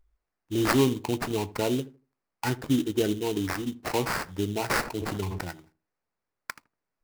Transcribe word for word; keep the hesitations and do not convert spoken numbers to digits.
Les zones continentales incluent également les îles proches des masses continentales.